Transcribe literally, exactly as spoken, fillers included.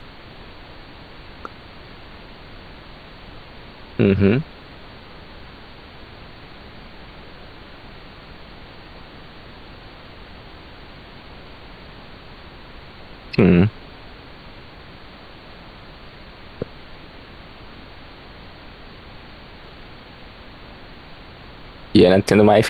Uhum. Sim. E era tendo mais